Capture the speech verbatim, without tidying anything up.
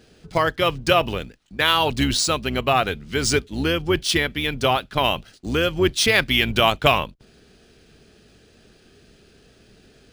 Park of Dublin. Now do something about it. Visit live with champion dot com. live with champion dot com.